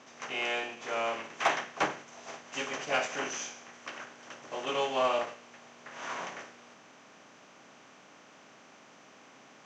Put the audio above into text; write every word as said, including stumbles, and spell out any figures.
and um, give the casters a little uh,